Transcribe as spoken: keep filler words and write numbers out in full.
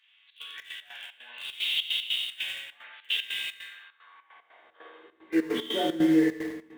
It was seventy-eight.